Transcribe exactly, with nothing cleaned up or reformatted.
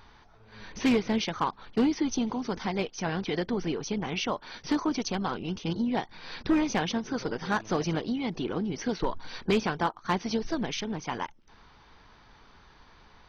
四月三十号，由于最近工作太累，小杨觉得肚子有些难受，随后就前往云亭医院。突然想上厕所的他走进了医院底楼女厕所，没想到孩子就这么生了下来。